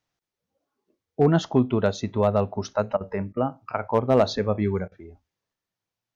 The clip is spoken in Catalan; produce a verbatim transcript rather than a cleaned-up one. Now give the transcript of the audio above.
Una escultura situada al costat del temple recorda la seva biografia.